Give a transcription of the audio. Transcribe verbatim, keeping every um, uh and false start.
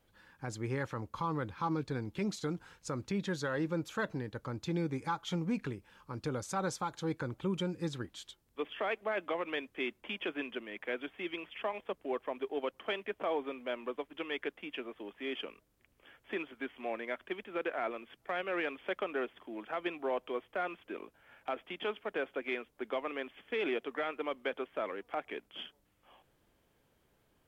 As we hear from Conrad Hamilton in Kingston, some teachers are even threatening to continue the action weekly until a satisfactory conclusion is reached. The strike by government-paid teachers in Jamaica is receiving strong support from the over twenty thousand members of the Jamaica Teachers Association. Since this morning, activities at the island's primary and secondary schools have been brought to a standstill as teachers protest against the government's failure to grant them a better salary package.